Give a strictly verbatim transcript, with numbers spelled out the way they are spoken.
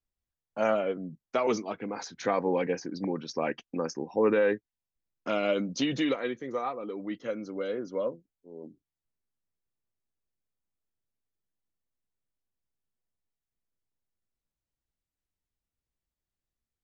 Um, that wasn't like a massive travel. I guess it was more just like a nice little holiday. Um, do you do like anything like that, like little weekends away as well? Or...